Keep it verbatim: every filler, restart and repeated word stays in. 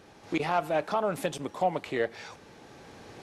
We have uh, Conor and Fintan McCormick here.